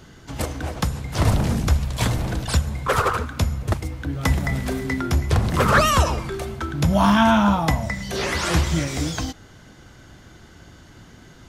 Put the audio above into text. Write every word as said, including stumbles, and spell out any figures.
Wow! Okay.